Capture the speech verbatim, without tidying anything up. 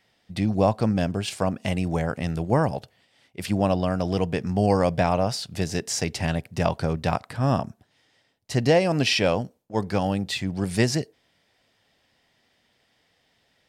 do welcome members from anywhere in the world. If you want to learn a little bit more about us, visit satanic delco dot com. Today on the show, we're going to revisit